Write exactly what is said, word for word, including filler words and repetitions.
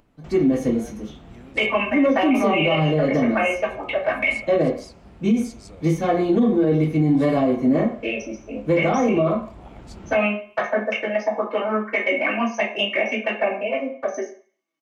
takdir meselesidir. Bu da kimse müdahale edemez. Evet, biz Risale-i Nur müellifinin velayetine ve daima son bastantes personas afortunadas que tenemos aquí en casita también, entonces